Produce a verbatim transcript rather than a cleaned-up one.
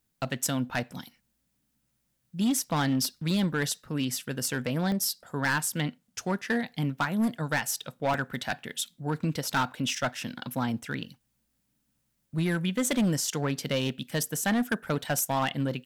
of its own pipeline. These funds reimbursed police for the surveillance, harassment, torture, and violent arrest of water protectors working to stop construction of Line three. We are revisiting this story today because the Center for Protest Law and Litigation